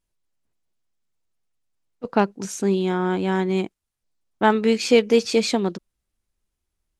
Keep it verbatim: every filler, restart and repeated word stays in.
Çok haklısın ya. Yani ben büyük şehirde hiç yaşamadım.